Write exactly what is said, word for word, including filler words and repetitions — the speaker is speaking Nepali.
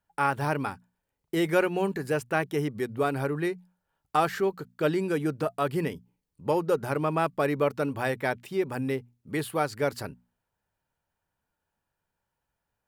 आधारमा, एगरमोन्ट जस्ता केही विद्वानहरूले अशोक कलिङ्ग युद्धअघि नै बौद्ध धर्ममा परिवर्तन भएका थिए भन्ने विश्वास गर्छन्।